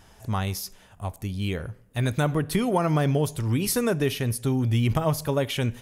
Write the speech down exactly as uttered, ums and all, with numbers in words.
mice of the year. And at number two, one of my most recent additions to the mouse collection